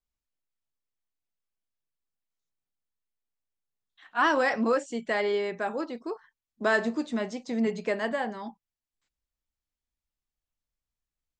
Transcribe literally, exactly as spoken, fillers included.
Ah ouais, moi aussi, t'es allé par où du coup? Bah du coup, tu m'as dit que tu venais du Canada, non?